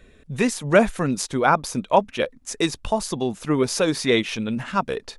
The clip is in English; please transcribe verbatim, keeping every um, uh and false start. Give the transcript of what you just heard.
This reference to absent objects is possible through association and habit.